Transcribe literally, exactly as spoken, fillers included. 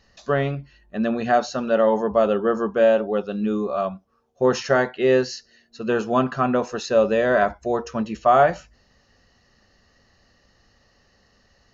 spring, and then we have some that are over by the riverbed where the new um, horse track is. So there's one condo for sale there at four twenty-five.